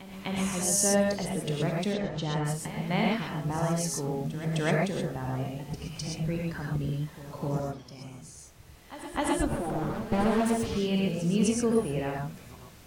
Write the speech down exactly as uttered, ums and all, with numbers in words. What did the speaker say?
and has served as the Director of Jazz at Manhattan Ballet School, Director of Ballet at the Contemporary Company Corps of Dance. As a performer, Bella has appeared in musical theatre,